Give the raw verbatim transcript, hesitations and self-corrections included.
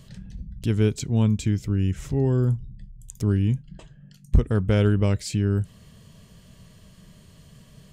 give it one, two, three, four, three. Put our battery box here.